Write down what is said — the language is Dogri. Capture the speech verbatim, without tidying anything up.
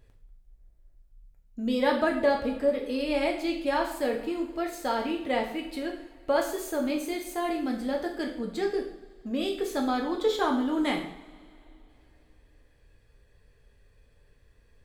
मेरा बड्डा फिकर एह् ऐ जे क्या सड़कें उप्पर सारी ट्रैफिक च बस समें सिर साढ़ी मंजला तक्कर पुज्जग। में इक समारोह् च शामल होना ऐ।